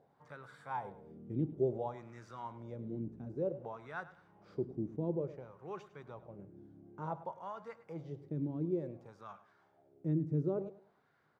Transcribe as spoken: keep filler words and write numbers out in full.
الخیر، یعنی قوای نظامی منتظر باید شکوفا باشه، رشد پیدا کنه. ابعاد اجتماعی انتظار، انتظار